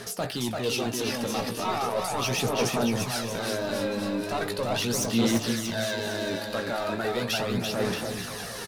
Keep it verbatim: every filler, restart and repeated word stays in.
Z takich bieżących tematów otworzył się w Poznaniu targ towarzyski, taka największa